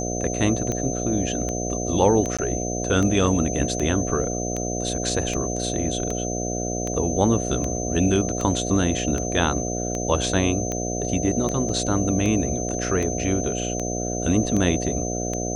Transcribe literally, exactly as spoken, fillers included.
they came to the conclusion that the laurel tree turned the omen against the emperor, the successor of the Caesars, though one of them renewed the consternation of Gan by saying that he did not understand the meaning of the tree of Judas, and intimating